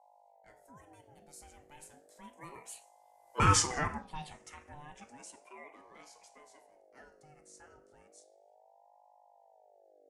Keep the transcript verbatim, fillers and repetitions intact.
Basic agriculture technologically superior to less expensive outdated solar plates.